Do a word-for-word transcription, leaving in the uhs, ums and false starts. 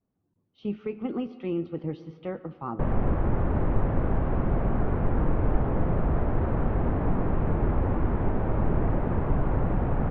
She frequently strains with her sister or father.